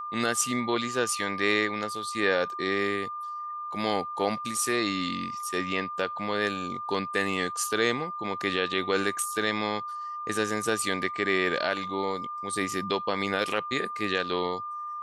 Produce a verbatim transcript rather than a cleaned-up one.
una simbolización de una sociedad eh, como cómplice y sedienta como del contenido extremo, como que ya llegó al extremo esa sensación de querer algo, como se dice, dopamina rápida, que ya lo,